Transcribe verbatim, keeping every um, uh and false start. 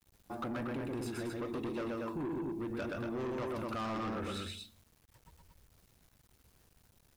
connected this hypothetical coup with the world of the carders.